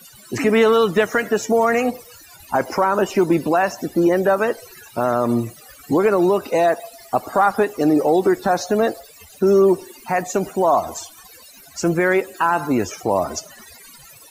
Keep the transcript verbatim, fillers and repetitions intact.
It's going to be a little different this morning. I promise you'll be blessed at the end of it. Um, we're going to look at a prophet in the Older Testament who had some flaws, some very obvious flaws.